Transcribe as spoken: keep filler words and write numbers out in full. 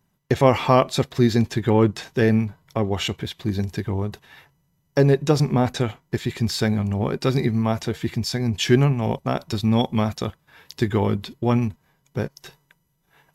if our hearts are pleasing to God, then our worship is pleasing to God. And it doesn't matter if you can sing or not. It doesn't even matter if you can sing in tune or not. That does not matter to God one bit.